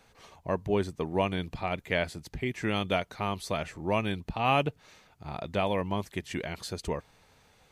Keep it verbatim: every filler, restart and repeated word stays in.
our boys at the Run-In Podcast. It's patreon.com slash run-in-pod. Uh, a dollar a month gets you access to our